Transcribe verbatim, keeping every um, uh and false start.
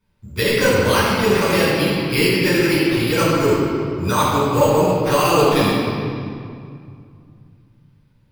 Baker వాడికే సమయానికి cake delivery చెయ్యనప్పుడు నాకు కోపం చాలా వచ్చింది.